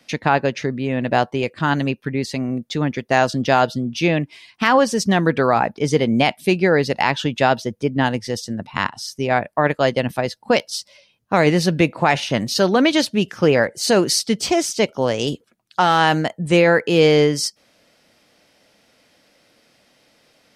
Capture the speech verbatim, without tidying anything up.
Chicago Tribune about the economy producing two hundred thousand jobs in June. How is this number derived? Is it a net figure, or is it actually jobs that did not exist in the past? The article identifies quits. All right, this is a big question. So let me just be clear. So statistically, um, there is